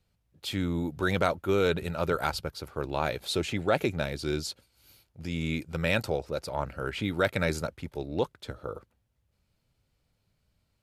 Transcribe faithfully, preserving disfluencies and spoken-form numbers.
to bring about good in other aspects of her life. So she recognizes the the mantle that's on her. She recognizes that people look to her.